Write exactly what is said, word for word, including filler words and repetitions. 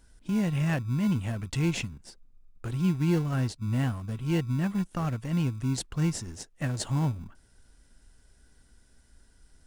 He had had many habitations, but he realized now that he had never thought of any of these places as home.